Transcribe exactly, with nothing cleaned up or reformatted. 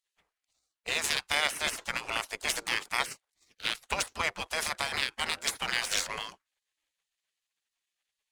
ίδια θέση κοινοβουλευτικής συνταγής, αυτός που υποτίθεται είναι απέναντι στον ναζισμό,